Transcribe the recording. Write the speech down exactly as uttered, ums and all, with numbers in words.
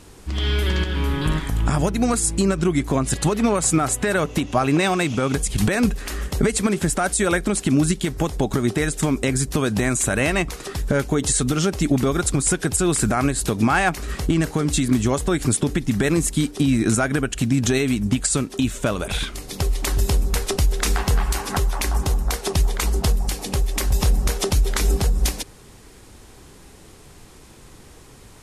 A vodimo vas i na drugi koncert. Vodimo vas na Stereotip, ali ne onaj beogradski bend, već manifestaciju elektronske muzike pod pokroviteljstvom Exitove Dance Arene, koji će se održati u beogradskom S K C-u sedamnaestog maja i na kojem će između ostalih nastupiti berlinski i zagrebački D J-evi Dixon i Felver.